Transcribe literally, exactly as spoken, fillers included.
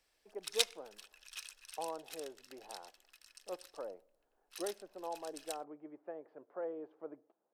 make a difference on His behalf. Let's pray. Gracious and almighty God, we give you thanks and praise for the